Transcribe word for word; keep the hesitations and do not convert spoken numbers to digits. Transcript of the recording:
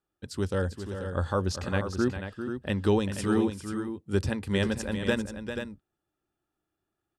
It's with our, it's with our, our Harvest, our Connect, Harvest group, Connect group and going and through, going through the Ten Commandments, the Ten Commandments and, and, then, and then